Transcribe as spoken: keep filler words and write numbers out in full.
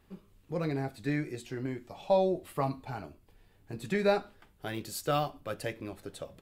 what I'm going to have to do is to remove the whole front panel. And to do that, I need to start by taking off the top.